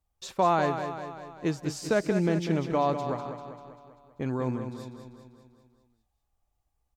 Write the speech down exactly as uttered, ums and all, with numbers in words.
Verse five is the second mention of God's wrath in Romans.